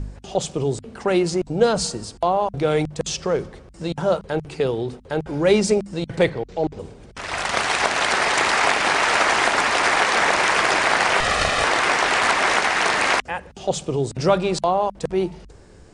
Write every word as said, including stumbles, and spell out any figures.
Hospitals are crazy. Nurses are going to stroke the hurt and killed and raising the pickle on them. At hospitals, druggies are to be